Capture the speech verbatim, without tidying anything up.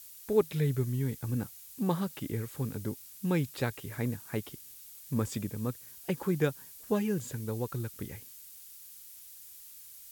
ꯄꯣꯠ ꯂꯩꯕ ꯃꯤꯑꯣꯏ ꯑꯃꯅ ꯃꯍꯥꯛꯀꯤ ꯏꯌꯔꯐꯣꯟ ꯑꯗꯨ ꯃꯩ ꯆꯥꯛꯈꯤ ꯍꯥꯏꯅ ꯍꯥꯏꯈꯤ꯫ ꯃꯁꯤꯒꯤꯗꯃꯛ ꯑꯩꯈꯣꯏꯗ ꯋꯥꯌꯦꯜꯁꯪꯗ ꯋꯥꯀꯠꯂꯛꯄ ꯌꯥꯏ꯫